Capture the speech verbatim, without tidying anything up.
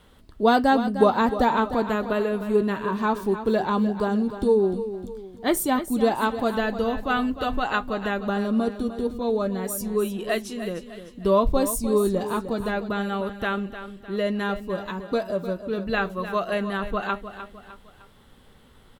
Woagagbugbɔ ata akɔdagbalẽviwo na Ahafo kple amuganutowo. Esia ku ɖe akɔdadɔwɔƒea ŋutɔ ƒe akɔdagbalẽmetoto ƒe wɔna siwo yi edzi le dɔwɔƒe siwo le akɔdagbalẽawo tam le na ƒe akpe eve kple blaeve vɔ enea ƒe